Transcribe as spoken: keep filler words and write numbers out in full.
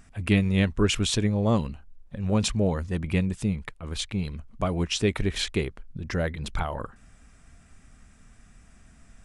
Again the Empress was sitting alone, and once more they began to think of a scheme by which they could escape the dragon's power.